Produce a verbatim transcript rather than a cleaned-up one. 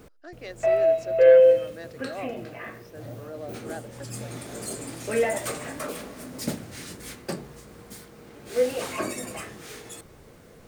I can't see that it's so terribly romantic at all, says Marilla rather crisply.